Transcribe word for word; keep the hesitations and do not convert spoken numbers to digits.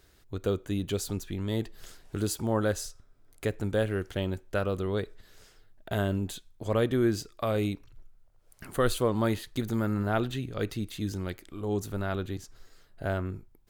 without the adjustments being made. It'll just more or less get them better at playing it that other way. And what I do is I first of all might give them an analogy. I teach using like loads of analogies, um